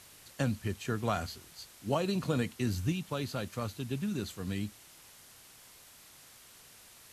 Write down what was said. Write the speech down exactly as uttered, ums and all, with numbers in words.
and pitch your glasses. Whiting Clinic is the place I trusted to do this for me